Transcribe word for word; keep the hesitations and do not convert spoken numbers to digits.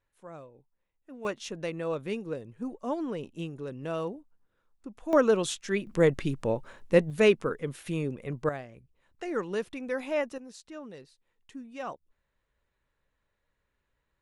fro. And what should they know of England, who only England know? The poor little street-bred people that vapor and fume and brag, they are lifting their heads in the stillness to yelp